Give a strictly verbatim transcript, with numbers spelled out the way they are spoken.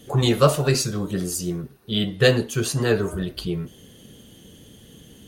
Nekkni d afḍis d ugelzim, yeddan d tussna d ubelkim.